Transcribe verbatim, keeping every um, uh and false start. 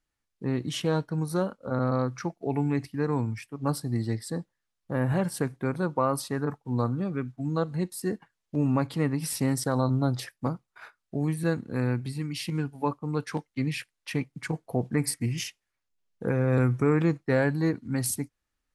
e, iş hayatımıza e, çok olumlu etkileri olmuştur. Nasıl diyeceksin? E, her sektörde bazı şeyler kullanılıyor ve bunların hepsi bu makinedeki C N C alanından çıkma. O yüzden e, bizim işimiz bu bakımda çok geniş, çek- çok kompleks bir iş. E, Böyle değerli meslek